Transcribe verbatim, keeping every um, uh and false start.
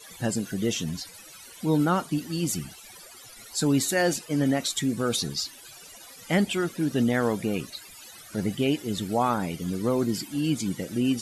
peasant traditions, will not be easy. So he says in the next two verses, "Enter through the narrow gate, for the gate is wide and the road is easy that leads